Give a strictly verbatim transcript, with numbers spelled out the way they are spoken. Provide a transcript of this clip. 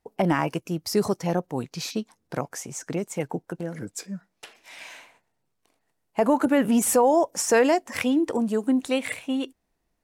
eine eigene psychotherapeutische Praxis. Grüezi, Herr Guggenbühl. Grüezi. Herr Guggenbühl, wieso sollen Kinder und Jugendliche